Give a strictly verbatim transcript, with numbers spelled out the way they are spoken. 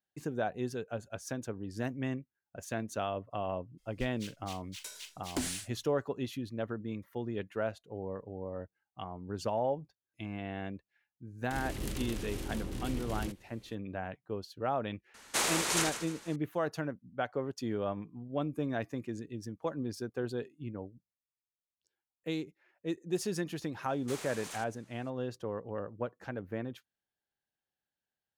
of that is a, a, a sense of resentment, a sense of, of again, um, um, historical issues never being fully addressed or or um, resolved, and that is a kind of underlying tension that goes throughout. And and, and, and before I turn it back over to you, um, one thing I think is is important is that there's a you know a it, this is interesting how you look at it as an analyst or or what kind of vantage